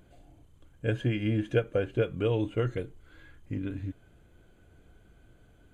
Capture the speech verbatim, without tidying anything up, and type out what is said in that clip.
S E E step-by-step build circuit. He, he